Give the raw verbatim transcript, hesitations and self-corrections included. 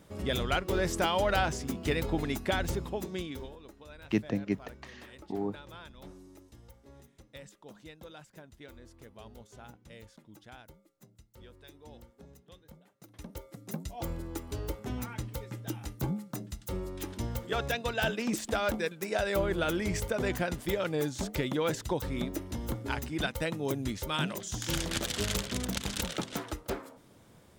Y a lo largo de esta hora, si quieren comunicarse conmigo, lo pueden hacer quiten, quiten. para que me echen Uy. una mano escogiendo las canciones que vamos a escuchar. Yo tengo... ¿Dónde está? Oh, aquí está. Yo tengo la lista del día de hoy, la lista de canciones que yo escogí. Aquí la tengo en mis manos.